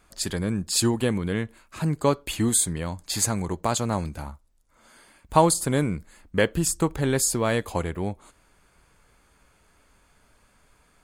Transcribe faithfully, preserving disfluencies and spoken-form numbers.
지르는 지옥의 문을 한껏 비웃으며 지상으로 빠져나온다. 파우스트는 메피스토펠레스와의 거래로